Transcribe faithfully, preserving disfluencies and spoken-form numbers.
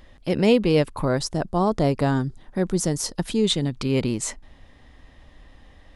It may be, of course, that Baal Dagon represents a fusion of deities.